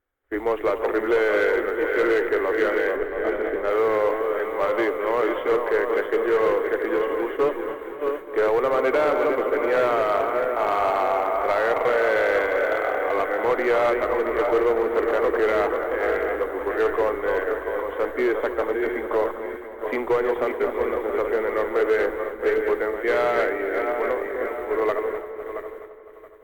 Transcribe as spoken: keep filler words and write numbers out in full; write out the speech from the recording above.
Vimos la terrible noticia de que lo habían asesinado en Madrid, ¿no? Eso que, que aquello, que aquello supuso, que de alguna manera, bueno, pues venía a traer eh, a la memoria también un recuerdo muy cercano que era eh, lo que ocurrió con, eh, con Santi exactamente cinco, cinco años antes, con una sensación enorme de, de impotencia y, bueno, bueno, la